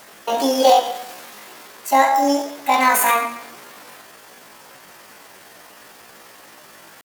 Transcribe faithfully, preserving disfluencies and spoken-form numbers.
第一小一跟老三。